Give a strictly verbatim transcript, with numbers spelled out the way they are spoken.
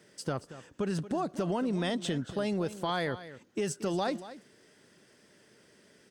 stuff. But his book, the one he mentioned, Playing with Fire, is delightful.